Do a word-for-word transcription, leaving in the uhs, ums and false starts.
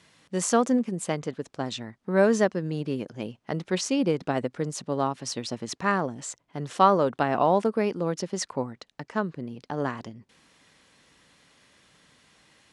The Sultan consented with pleasure, rose up immediately, and preceded by the principal officers of his palace, and followed by all the great lords of his court, accompanied Aladdin.